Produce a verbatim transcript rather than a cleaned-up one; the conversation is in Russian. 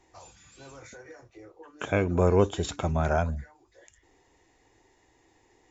как бороться с комарами